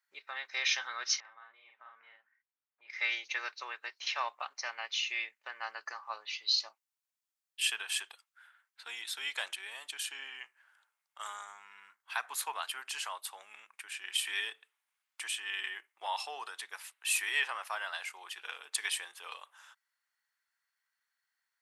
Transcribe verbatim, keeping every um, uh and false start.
一方面可以省很多钱嘛，另一方面你可以这个作为一个跳板，将来去芬兰的更好的学校。是的，是的，所以所以感觉就是，嗯，还不错吧，就是至少从就是学，就是往后的这个学业上面发展来说，我觉得这个选择